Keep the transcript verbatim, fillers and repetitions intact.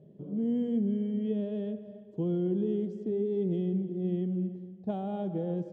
Mühe, fröhlich sind im Tageslicht.